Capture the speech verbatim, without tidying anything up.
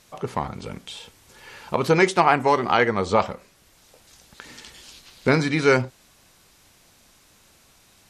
abgefallen sind. Aber zunächst noch ein Wort in eigener Sache. Wenn Sie diese